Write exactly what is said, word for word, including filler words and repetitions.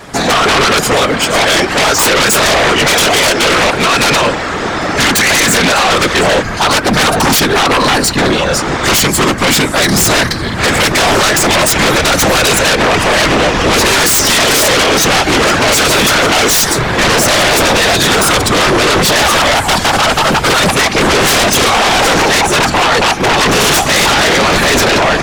Pushing for the pushing, exactly. If we don't like someone else, that's why there's everyone for everyone. When I see it, it's always not me, but most of the time, I was, it was always on the edge of yourself to a rhythm check. I think it was such a hard, it makes it hard. Everyone hates it hard.